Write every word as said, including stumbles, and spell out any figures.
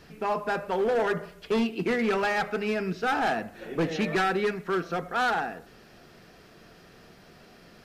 thought that the Lord can't hear you laughing inside, but she got in for a surprise.